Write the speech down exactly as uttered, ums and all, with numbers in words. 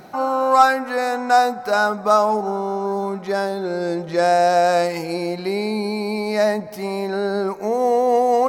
تبرجن تبرج الجاهلية الأولى